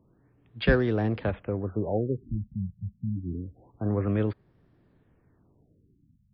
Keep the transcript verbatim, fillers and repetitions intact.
Jerry Lancaster was the oldest person in Seaview and was a middle